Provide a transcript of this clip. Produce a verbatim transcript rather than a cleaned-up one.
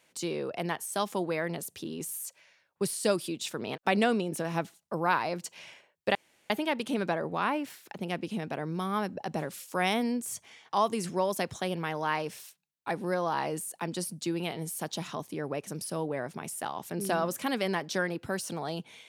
do. And that self-awareness piece was so huge for me. And by no means have arrived, but I think I became a better wife. I think I became a better mom, a better friend. All these roles I play in my life, I realized I'm just doing it in such a healthier way because I'm so aware of myself. And so mm. I was kind of in that journey personally.